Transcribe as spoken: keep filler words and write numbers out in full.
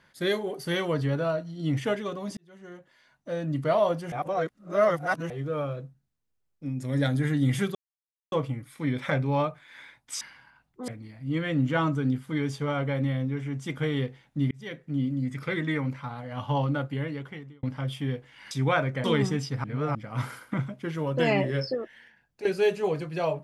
所以我所以我觉得影射这个东西就是，呃，你不要就是一个，嗯，怎么讲，就是影视作作品赋予太多概念，因为你这样子，你赋予奇怪的概念，就是既可以你借你你可以利用它，然后那别人也可以利用它去奇怪的概念做一些其他的文章，这是我对于对，所以这我就比较